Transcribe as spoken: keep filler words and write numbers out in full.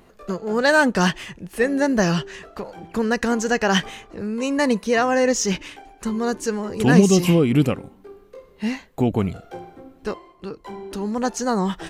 俺なんか全然だよ。こ、こんな感じだからみんなに嫌われるし友達もいないし。友達はいるだろう。え？ここに。と、と、友達なの？